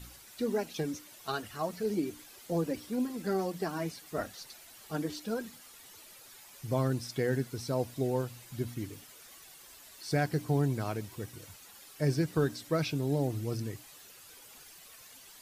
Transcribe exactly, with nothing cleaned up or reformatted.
Directions on how to leave, or the human girl dies first. Understood? Barnes stared at the cell floor, defeated. Sakakorn nodded quickly, as if her expression alone wasn't enough.